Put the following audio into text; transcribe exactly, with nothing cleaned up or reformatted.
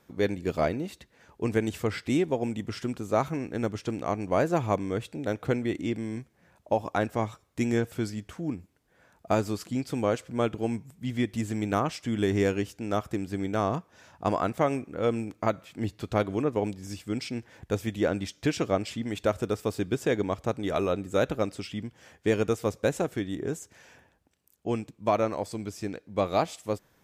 werden die gereinigt. Und wenn ich verstehe, warum die bestimmte Sachen in einer bestimmten Art und Weise haben möchten, dann können wir eben auch einfach Dinge für sie tun. Also es ging zum Beispiel mal darum, wie wir die Seminarstühle herrichten nach dem Seminar. Am Anfang ähm, hat mich total gewundert, warum die sich wünschen, dass wir die an die Tische ranschieben. Ich dachte, das, was wir bisher gemacht hatten, die alle an die Seite ranzuschieben, wäre das, was besser für die ist. Und war dann auch so ein bisschen überrascht, was